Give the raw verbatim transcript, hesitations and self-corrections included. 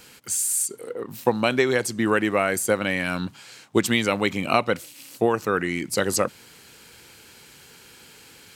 from Monday, we had to be ready by seven a.m., which means I'm waking up at four thirty so I can start